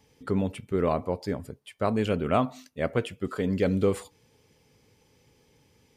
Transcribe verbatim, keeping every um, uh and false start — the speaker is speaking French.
Comment tu peux leur apporter, en fait. Tu pars déjà de là, et après, tu peux créer une gamme d'offres